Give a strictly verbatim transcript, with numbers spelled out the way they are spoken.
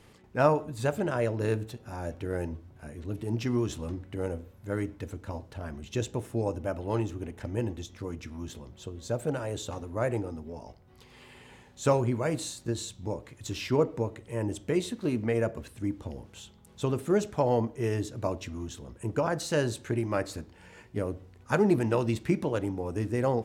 Now, Zephaniah lived uh, during, uh, he lived in Jerusalem during a very difficult time. It was just before the Babylonians were going to come in and destroy Jerusalem. So Zephaniah saw the writing on the wall. So he writes this book. It's a short book, and it's basically made up of three poems. So the first poem is about Jerusalem. And God says pretty much that, you know, I don't even know these people anymore. They, they don't